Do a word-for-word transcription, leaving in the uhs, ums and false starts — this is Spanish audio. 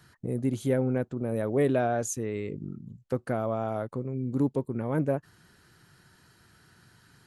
eh, dirigía una tuna de abuelas, eh, tocaba con un grupo, con una banda.